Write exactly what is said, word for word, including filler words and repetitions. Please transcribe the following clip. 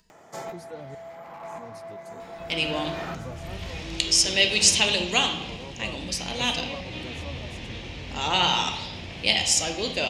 Anyone. So maybe we just have a little run. Hang on, was that a ladder? Ah, yes, I will go